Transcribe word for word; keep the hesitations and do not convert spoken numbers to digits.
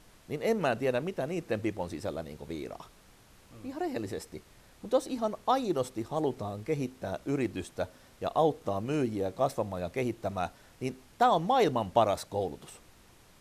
niin en mä tiedä, mitä niiden pipon sisällä niin viiraa. Mm. Ihan rehellisesti. Mutta jos ihan aidosti halutaan kehittää yritystä ja auttaa myyjiä kasvamaan ja kehittämään, niin tämä on maailman paras koulutus.